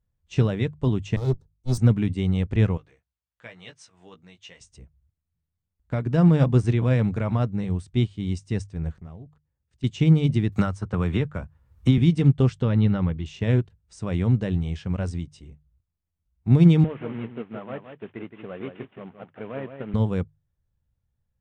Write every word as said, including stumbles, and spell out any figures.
человек получает из наблюдения природы. Конец вводной части. Когда мы обозреваем громадные успехи естественных наук в течение девятнадцатого века и видим то, что они нам обещают в своем дальнейшем развитии, мы не можем не сознавать, что перед человечеством открывается новое